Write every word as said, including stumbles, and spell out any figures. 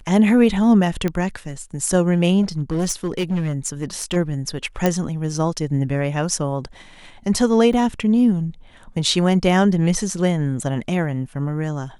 Anne hurried home after breakfast, and so remained in blissful ignorance of the disturbance which presently resulted in the Barry household, until the late afternoon, when she went down to Missus Lynde's on an errand for Marilla.